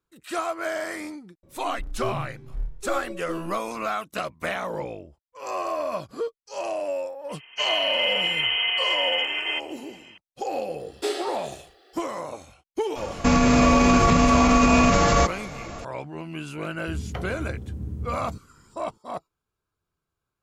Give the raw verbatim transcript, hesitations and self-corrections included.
Coming! Fight time! Time to roll out the barrel! Oh! Oh! Oh! Oh! Oh! Oh! Oh! The problem is when I spill it.